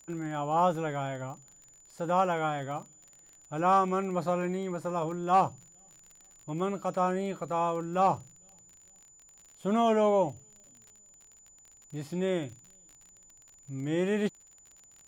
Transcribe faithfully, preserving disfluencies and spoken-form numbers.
में आवाज़ लगाएगा, सदा लगाएगा, अला मन वसलनी वसलहुल्लाह व मन क़तानी क़ताहुल्लाह। सुनो लोगों, जिसने मेरे